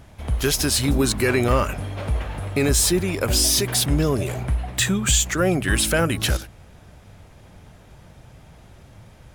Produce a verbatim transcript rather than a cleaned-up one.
Just as he was getting on, in a city of six million, two strangers found each other.